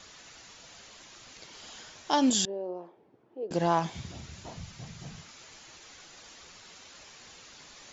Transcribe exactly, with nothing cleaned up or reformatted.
Анжела. Игра.